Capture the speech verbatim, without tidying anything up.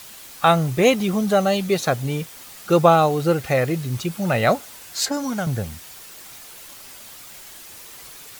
आं बे दिहुनजानाय बेसादनि गोबाव जोरथायारि दिन्थिफुंनायाव सोमोनांदों!